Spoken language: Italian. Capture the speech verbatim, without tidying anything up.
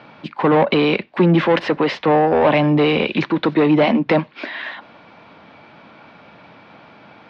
piccolo e quindi forse questo rende il tutto più evidente.